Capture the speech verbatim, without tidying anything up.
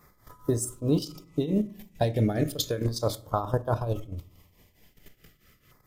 ist nicht in allgemeinverständlicher Sprache gehalten.